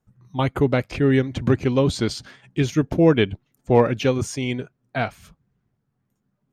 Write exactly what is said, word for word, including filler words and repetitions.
Mycobacterium tuberculosis is reported for Agelacine F.